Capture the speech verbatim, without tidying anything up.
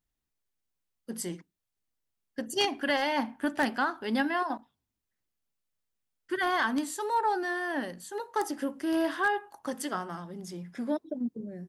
그치? 그치? 그래. 그렇다니까? 왜냐면, 그래. 아니, 수모로는, 수모까지 그렇게 할 것 같지가 않아. 왠지. 그거 정도는.